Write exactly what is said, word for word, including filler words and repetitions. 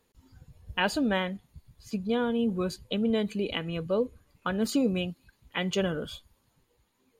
As a man, Cignani was eminently amiable, unassuming, and generous.